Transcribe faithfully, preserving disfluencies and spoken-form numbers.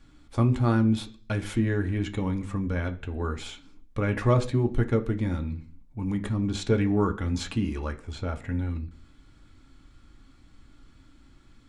Sometimes I fear he is going from bad to worse, but I trust he will pick up again when we come to steady work on ski like this afternoon.